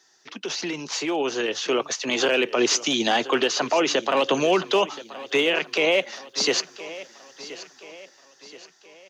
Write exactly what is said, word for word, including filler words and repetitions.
tutto silenziose sulla questione Israele-Palestina. Ecco, del San Paoli si è parlato molto perché si è